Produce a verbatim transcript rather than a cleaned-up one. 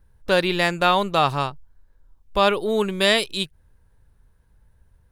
तरी लैंदा होंदा हा पर हून में इक